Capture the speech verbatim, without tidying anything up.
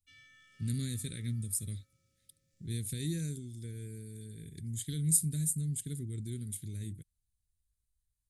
انما هي فرقه جامده بصراحه. فهي ال- المشكله الموسم ده، حاسس ان هو المشكله في جوارديولا مش في اللعيبه.